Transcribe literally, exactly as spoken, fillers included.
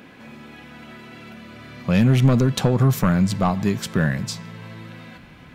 Leander's mother told her friends about the experience.